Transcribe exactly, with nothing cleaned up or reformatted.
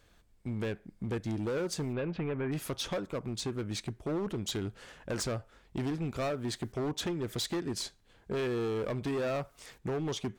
hvad, hvad de er lavet til. Men en anden ting er, hvad vi fortolker dem til, hvad vi skal bruge dem til. Altså i hvilken grad vi skal bruge tingene forskelligt. Øh, om det er, nogen måske